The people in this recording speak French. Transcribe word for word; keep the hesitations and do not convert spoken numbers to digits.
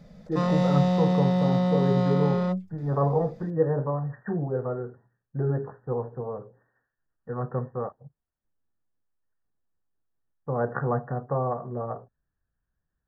Elle trouve un stock comme ça, un stock avec de l'eau, puis elle va le remplir, elle va chou, elle va le, le mettre sur, sur, euh, elle va comme ça, ça va être la cata, la,